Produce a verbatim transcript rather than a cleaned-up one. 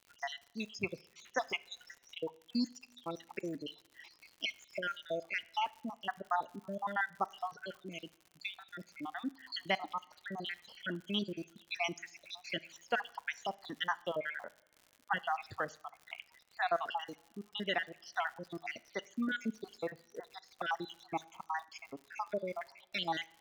E Q subject to E on baby. So that's about more vials of made term than alternative from baby anticipation start reception after my daughter's first birthday. So I knew that I would start within like six months because this body can have time to recover and